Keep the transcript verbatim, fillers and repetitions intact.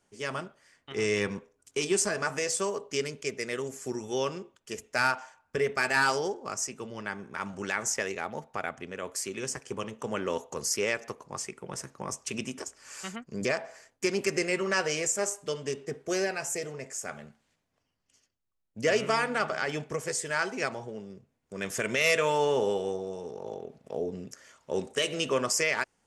llaman. Ujú. Eh, ellos, además de eso, tienen que tener un furgón que está preparado, así como una ambulancia, digamos, para primer auxilio, esas que ponen como en los conciertos, como así, como esas como chiquititas, Ujú. ¿ya? Tienen que tener una de esas donde te puedan hacer un examen. Y ahí van, a- Mm. hay un profesional, digamos, un, un enfermero o, o un, o un técnico, no sé,